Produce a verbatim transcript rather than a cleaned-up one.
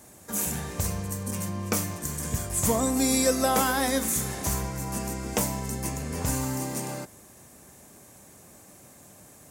Fully alive.